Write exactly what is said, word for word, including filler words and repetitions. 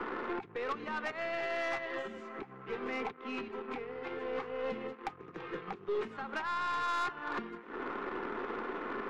Pero ya ves que me equivoqué, todo el mundo sabrá